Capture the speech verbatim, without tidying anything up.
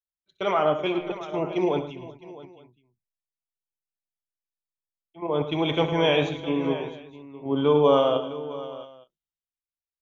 بتتكلم على فيلم اسمه كيمو انتيمو. كيمو انتيمو اللي كان فيه مي عز الدين، واللي هو